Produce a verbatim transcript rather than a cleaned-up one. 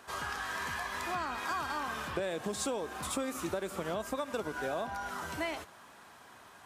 와, 아, 아. 네, 도쇼 초이스 이달의 소녀 소감 들어볼게요. 네.